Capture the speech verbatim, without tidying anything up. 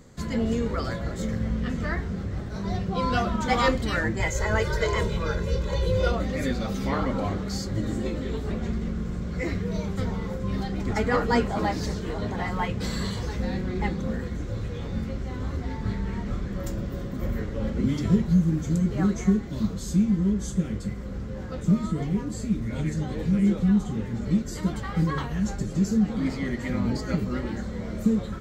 The new roller coaster. Emperor? Even though the Emperor, to. Yes, I liked the Emperor. It is a pharma box. I don't like electric eel, but I like Emperor. We hope you've enjoyed your trip on the SeaWorld Sky Tower. Please remain seated until the kayak comes to a complete stop and you're asked to disembark. Easier to get on stuff earlier.